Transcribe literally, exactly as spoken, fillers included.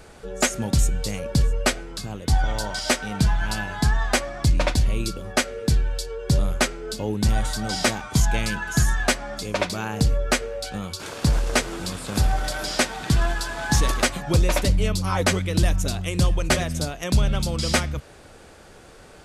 Smoke some dank, call it Paul in the high. He paid them. Uh, Old National got the skanks. Everybody, uh, you know what I'm saying? Check it. Well, it's the M I cricket letter. Ain't no one better. And when I'm on the microphone.